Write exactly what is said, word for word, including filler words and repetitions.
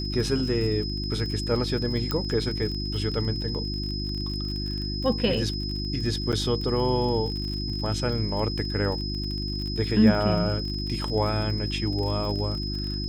que es el de, pues el que está en la Ciudad de México, que es el que pues yo también tengo. Ok. Y, des- y después otro más al norte, creo. De que ya okay. Tijuana, Chihuahua,